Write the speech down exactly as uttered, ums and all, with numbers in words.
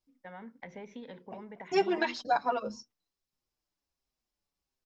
تمام، اساسي. الكرنب سيبك من تحديدا. المحشي بقى خلاص.